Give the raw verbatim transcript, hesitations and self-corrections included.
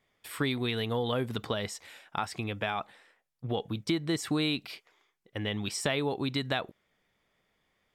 freewheeling all over the place, asking about what we did this week, and then we say what we did that